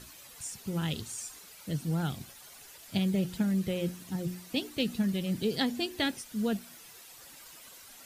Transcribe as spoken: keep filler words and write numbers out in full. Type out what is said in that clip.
splice as well. And they turned it, I think they turned it in, I think that's what